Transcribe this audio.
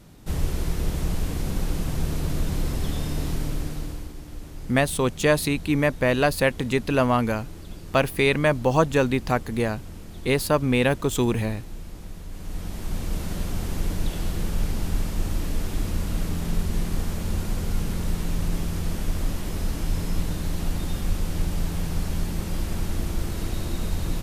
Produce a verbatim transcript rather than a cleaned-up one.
ਮੈਂ ਸੋਚਿਆ ਸੀ ਕਿ ਮੈਂ ਪਹਿਲਾ ਸੈੱਟ ਜਿੱਤ ਲਵਾਂਗਾ, ਪਰ ਫਿਰ ਮੈਂ ਬਹੁਤ ਜਲਦੀ ਥੱਕ ਗਿਆ। ਇਹ ਸਭ ਮੇਰਾ ਕਸੂਰ ਹੈ।